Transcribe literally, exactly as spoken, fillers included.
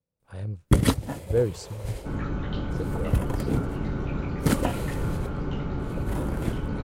I am very smart.